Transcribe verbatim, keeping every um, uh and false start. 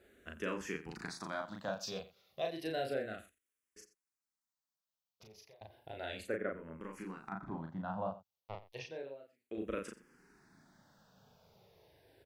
na ďalšie podcastové aplikácie. Nájdete nás aj na a na Instagramovom profile Aktuality na hlas. Dnešnej relácii spolupráce